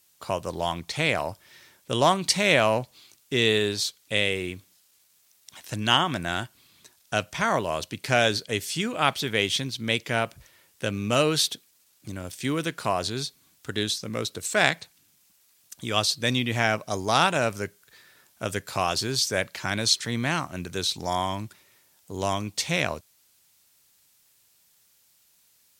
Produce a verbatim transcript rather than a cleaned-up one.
called the long tail. The long tail is a phenomena of power laws because a few observations make up the most, you know, a few of the causes produce the most effect. You also then you have a lot of the of the causes that kind of stream out into this long, long tail.